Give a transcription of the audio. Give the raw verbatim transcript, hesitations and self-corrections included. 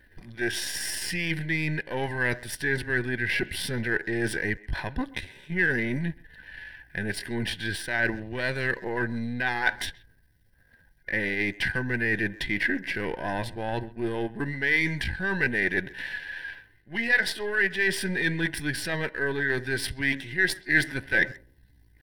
this evening over at the Stansbury Leadership Center is a public hearing, and it's going to decide whether or not a terminated teacher, Joe Oswald, will remain terminated. We had a story, Jason, in League to League Summit earlier this week. Here's here's the thing.